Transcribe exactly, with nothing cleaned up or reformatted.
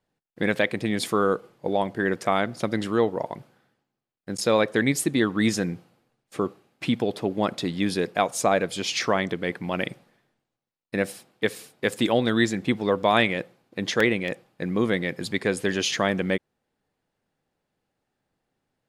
I mean, if that continues for a long period of time, something's real wrong. And so like there needs to be a reason for people to want to use it outside of just trying to make money. And if if if the only reason people are buying it and trading it and moving it is because they're just trying to make